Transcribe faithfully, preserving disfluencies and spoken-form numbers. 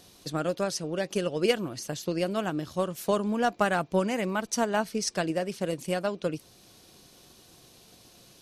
Maroto asegura que el Gobierno está estudiando la mejor fórmula para poner en marcha la fiscalidad diferenciada autorizada.